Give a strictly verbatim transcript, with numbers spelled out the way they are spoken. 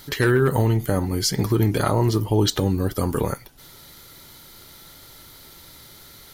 Terrier-owning families, including the Allens of Holystone, Northumberland.